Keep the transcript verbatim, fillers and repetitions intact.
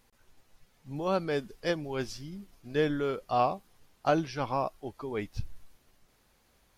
Mohamed Emwazi naît le à Al Jarrah au Koweït.